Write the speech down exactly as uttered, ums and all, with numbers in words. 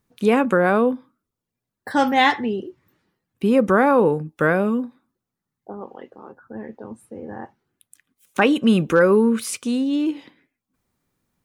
Yeah, bro. Come at me. Be a bro, bro. Oh my god, Claire, don't say that. Fight me, broski.